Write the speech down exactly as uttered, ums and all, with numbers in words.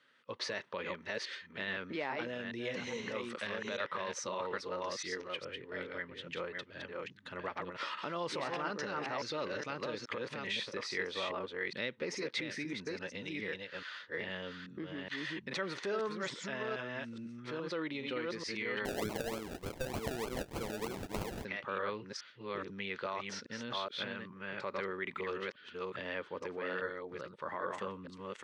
upset by him. Um, yeah, and then the ending of uh, Better Call Saul as well this year, which I very, very much enjoyed. Um, kind of wrapping around, and also yeah, Atlanta yeah, as well. Atlanta is a finish this year as well. I was very uh, basically had two seasons in a, in a year. Um, uh, in terms of films, uh, films I really enjoyed this year. Pearl or Mia Goth in it. Um, I thought they were really good uh, for what they were, with like for horror films.